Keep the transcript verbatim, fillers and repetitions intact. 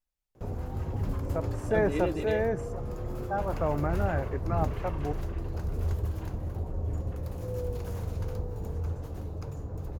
सबसे धीरे सबसे धीरे। क्या बताऊं मैं ना, इतना अच्छा बो-